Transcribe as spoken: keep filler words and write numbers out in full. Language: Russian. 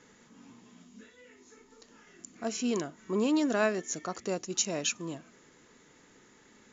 афина мне не нравится как ты отвечаешь мне